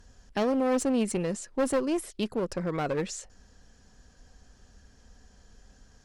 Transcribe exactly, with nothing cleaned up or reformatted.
Eleanor's uneasiness was at least equal to her mother's.